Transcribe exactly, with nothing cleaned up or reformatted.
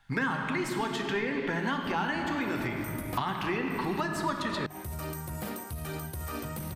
મેં આટલી સ્વચ્છ ટ્રેન પહેલા ક્યારેય જોઈ નથી. આ ટ્રેન ખૂબ જ સ્વચ્છ છે.